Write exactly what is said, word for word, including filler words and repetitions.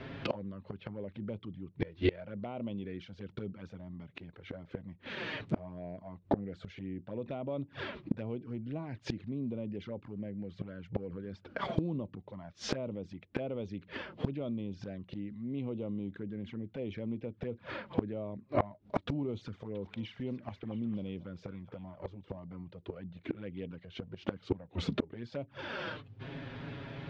annak, hogyha valaki be tud jutni egy ilyenre, bármennyire is azért több ezer ember képes elférni a, a kongresszusi palotában, de hogy, hogy látszik minden egyes apró megmozdulásból, hogy ezt hónapokon át szervezik, tervezik, hogyan nézzen ki, mi hogyan működjön, és amit te is említettél, hogy a, a, a túl összefoglaló kisfilm, azt mondom, minden évben szerintem az útvonal bemutató egyik legérdekesebb és legszórakoztatóbb része.